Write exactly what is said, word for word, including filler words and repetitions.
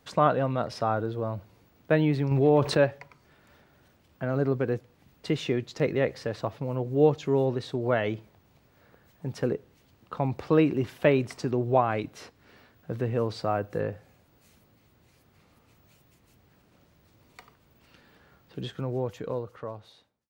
slightly on that side as well. Then using water and a little bit of tissue to take the excess off. I'm going to water all this away until it completely fades to the white of the hillside there. So just going to water it all across.